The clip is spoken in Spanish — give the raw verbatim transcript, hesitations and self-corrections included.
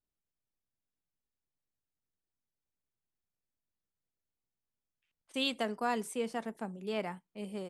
Sí, tal cual, sí, ella es re familiera.